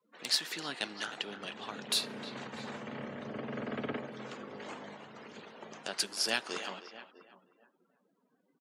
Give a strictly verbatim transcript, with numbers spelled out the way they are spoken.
Makes me feel like I'm not doing my part. That's exactly how I